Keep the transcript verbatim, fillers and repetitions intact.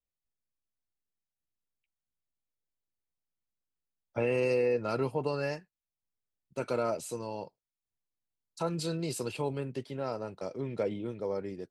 ええ、なるほどね。だから、その、単純にその表面的な、なんか運がいい、運が悪いで、